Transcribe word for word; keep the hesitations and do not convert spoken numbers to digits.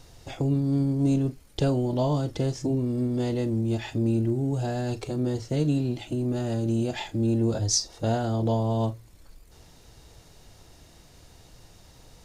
حملوا التوراة ثم لم يحملوها كمثل الحمار يحمل أسفارا